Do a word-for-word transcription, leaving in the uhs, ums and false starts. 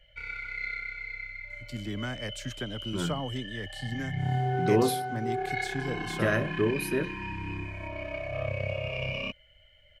Dilemma, at Tyskland er blevet mm. så afhængig af Kina, Dos. at man ikke kan tillade sig... Ja, dos,